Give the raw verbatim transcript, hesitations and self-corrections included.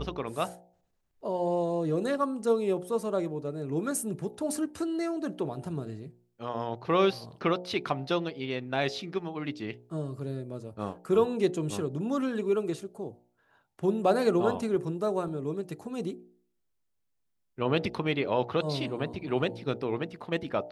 없어서 그런가? 어, 연애 감정이 없어서라기보다는 로맨스는 보통 슬픈 내용들이 또 많단 말이지. 어, 그럴 수- 어, 그렇지. 감정은 이 옛날 심금을 울리지. 어, 그래, 맞아. 어, 그런 어, 게 좀 싫어. 어, 눈물 흘리고 이런 게 싫고. 본, 만약에 어. 로맨틱을 본다고 하면 로맨틱 코미디? 로맨틱 코미디. 어, 그렇지. 로맨틱, 어, 로맨틱은 또 로맨틱 코미디가